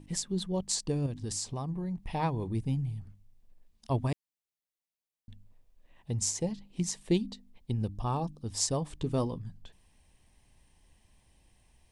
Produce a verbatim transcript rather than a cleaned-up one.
This was what stirred the slumbering power within him. Awake and set his feet in the path of self-development.